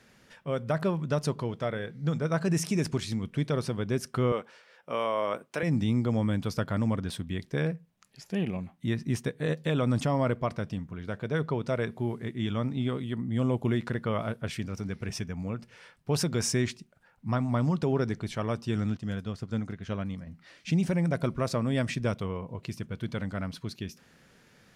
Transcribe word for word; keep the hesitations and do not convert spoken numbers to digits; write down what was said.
Dacă dați o căutare, nu, dacă deschideți pur și simplu Twitter, o să vedeți că uh, trending în momentul ăsta ca număr de subiecte este Elon. Este Elon în cea mai mare parte a timpului. Și dacă dai o căutare cu Elon, eu, eu, eu în locul lui cred că aș fi intrat în depresie de mult, poți să găsești mai, mai multe ore decât și-a luat el în ultimele două săptămâni, nu cred că și-a luat nimeni. Și indiferent dacă îl place sau nu, i-am și dat o, o chestie pe Twitter în care am spus chestii.